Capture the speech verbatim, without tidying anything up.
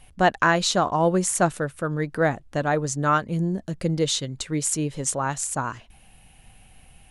but I shall always suffer from regret that I was not in a condition to receive his last sigh.